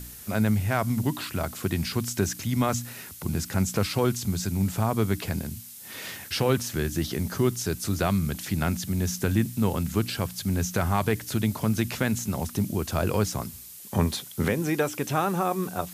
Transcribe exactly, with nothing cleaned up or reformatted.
An einem herben Rückschlag für den Schutz des Klimas. Bundeskanzler Scholz müsse nun Farbe bekennen. Scholz will sich in Kürze zusammen mit Finanzminister Lindner und Wirtschaftsminister Habeck zu den Konsequenzen aus dem Urteil äußern. Und wenn sie das getan haben,